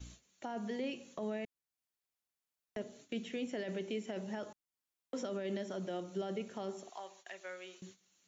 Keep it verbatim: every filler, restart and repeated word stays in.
Public awareness featuring celebrities have helped raise awareness of the bloody cause of Avery.